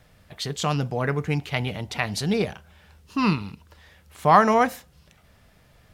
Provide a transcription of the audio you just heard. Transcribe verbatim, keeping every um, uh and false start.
It's on the border between Kenya and Tanzania. Hmm. Far north?